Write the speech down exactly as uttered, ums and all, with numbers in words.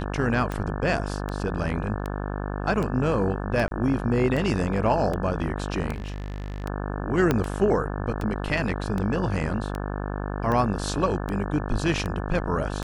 to turn out for the best," said Langdon. "I don't know that we've made anything at all by the exchange. We're in the fort, but the mechanics and the mill hands are on the slope in a good position to pepper us.